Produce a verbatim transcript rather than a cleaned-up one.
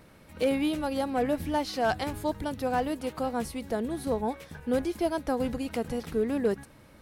Et oui, Mariam, le Flash Info plantera le décor. Ensuite, nous aurons nos différentes rubriques telles que le lot